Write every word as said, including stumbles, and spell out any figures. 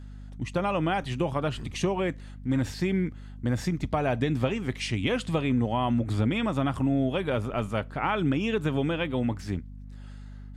הוא השתנה לא מעט, יש דור חדש של תקשורת, מנסים, מנסים טיפה לעדן דברים, וכשיש דברים נורא מוגזמים, אז אנחנו, רגע, אז, אז הקהל מאיר את זה ואומר, רגע, הוא מגזים.